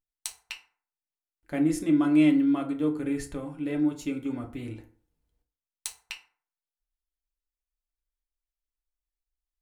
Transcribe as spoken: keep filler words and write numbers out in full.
Kanisni mang'eny mag Jokristo lemo chieng' Jumapil.